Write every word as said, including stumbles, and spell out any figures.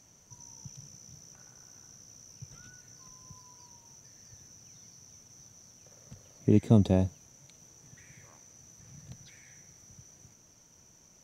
Here they come, Ty.